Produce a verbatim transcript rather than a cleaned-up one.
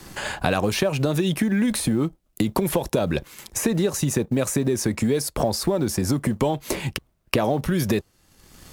à la recherche d'un véhicule luxueux et confortable. C'est dire si cette Mercedes E Q S prend soin de ses occupants, car en plus d'être